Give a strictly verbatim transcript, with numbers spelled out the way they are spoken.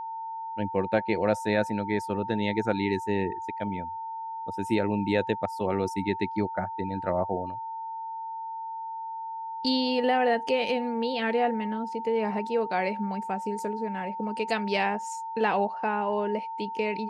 No importa qué hora sea, sino que solo tenía que salir ese, ese camión. No sé si algún día te pasó algo así que te equivocaste en el trabajo o no. Y la verdad que en mi área, al menos, si te llegas a equivocar, es muy fácil solucionar. Es como que cambias la hoja o el sticker y